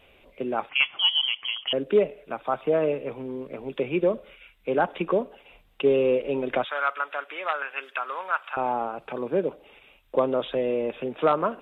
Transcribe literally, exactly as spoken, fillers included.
en la del pie. La fascia es, es, un, es un tejido elástico que en el caso de la planta del pie va desde el talón hasta, hasta los dedos. Cuando se, se inflama,